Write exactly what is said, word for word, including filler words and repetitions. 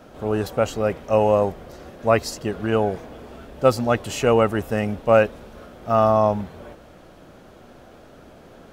Really, especially like Oa likes to get real, doesn't like to show everything, but um,